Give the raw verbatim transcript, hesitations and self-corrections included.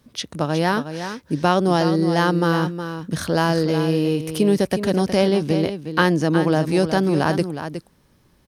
שכבר היה, דיברנו על למה בכלל התקינו את התקנות האלה, ולאן זה אמור להביא אותנו,